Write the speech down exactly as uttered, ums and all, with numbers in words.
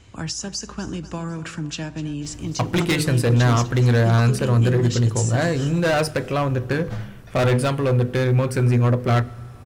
are subsequently borrowed from Japanese into applications என்ன அப்படிங்கற answer வந்து ரெடி பண்ணிக்கோங்க. இந்த ஆஸ்பெக்ட்லாம் வந்துட்டு ஃபார் எக்ஸாம்பிள் வந்துட்டு ரிமோட் சென்சிங்கோட பிளாட்